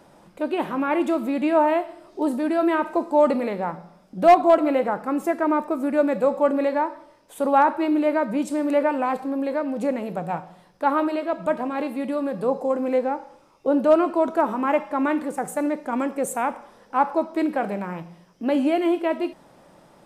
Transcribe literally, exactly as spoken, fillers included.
क्योंकि हमारी जो वीडियो है उस वीडियो में आपको कोड मिलेगा, दो कोड मिलेगा, कम से कम आपको वीडियो में दो कोड मिलेगा। शुरुआत में मिलेगा, बीच में मिलेगा, लास्ट में मिलेगा, मुझे नहीं पता कहाँ मिलेगा, बट हमारी वीडियो में दो कोड मिलेगा। उन दोनों कोड का हमारे कमेंट के सेक्शन में कमेंट के साथ आपको पिन कर देना है। मैं ये नहीं कहती